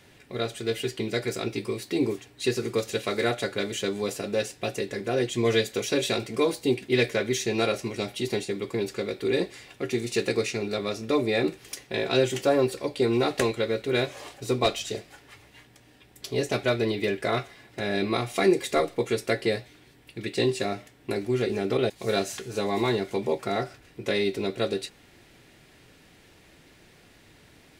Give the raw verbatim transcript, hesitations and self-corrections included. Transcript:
oraz przede wszystkim zakres anti-ghostingu, czy jest to tylko strefa gracza, klawisze W S A D, spacja i tak dalej, czy może jest to szerszy anti-ghosting, ile klawiszy naraz można wcisnąć, nie blokując klawiatury. Oczywiście tego się dla Was dowiem, ale rzucając okiem na tą klawiaturę, zobaczcie, jest naprawdę niewielka, ma fajny kształt poprzez takie wycięcia na górze i na dole oraz załamania po bokach, daje jej to naprawdę